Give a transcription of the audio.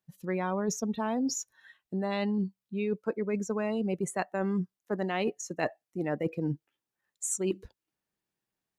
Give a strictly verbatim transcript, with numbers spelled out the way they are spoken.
three hours sometimes. And then you put your wigs away, maybe set them for the night so that, you know, they can sleep